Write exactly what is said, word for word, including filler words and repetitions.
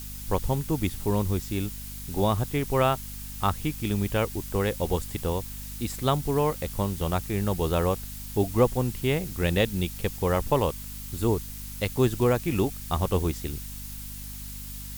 প্ৰথমটো বিস্ফোৰণ হৈছিল গুৱাহাটীৰ পৰা আশী কিলোমিটাৰ উত্তৰে অৱস্থিত ইছলামপুৰৰ এখন জনাকীৰ্ণ বজাৰত উগ্ৰপন্থীয়ে গ্ৰেনেড নিক্ষেপ কৰাৰ ফলত, য'ত একৈশ গৰাকী লোক আহত হৈছিল।